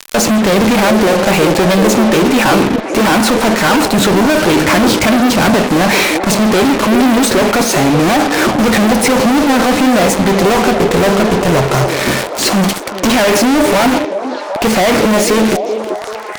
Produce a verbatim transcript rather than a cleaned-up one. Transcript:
das Modell die Hand locker hält, weil wenn das Modell die Hand, die Hand so verkrampft und so rüberdreht, kann ich, kann ich nicht arbeiten. Ja? Das Modell im Grunde muss locker sein. Ja? Und wir können jetzt hier auch nur darauf hinweisen, bitte locker, bitte locker, bitte locker. So, ich habe jetzt nur vorn gefeilt und ihr seht,